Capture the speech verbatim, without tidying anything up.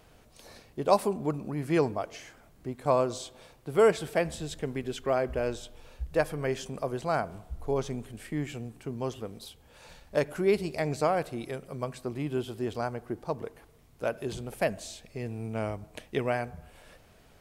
It often wouldn't reveal much because the various offences can be described as defamation of Islam, causing confusion to Muslims, uh, creating anxiety in, amongst the leaders of the Islamic Republic. That is an offence in uh, Iran,